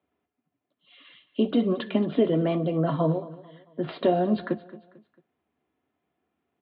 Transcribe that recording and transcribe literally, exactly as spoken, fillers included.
He didn't consider mending the hole; the stones could